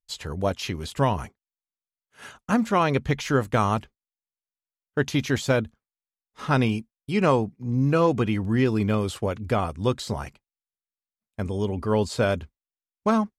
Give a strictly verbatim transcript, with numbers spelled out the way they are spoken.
asked her what she was drawing. "I'm drawing a picture of God." Her teacher said, "Honey, you know nobody really knows what God looks like." And the little girl said, "Well,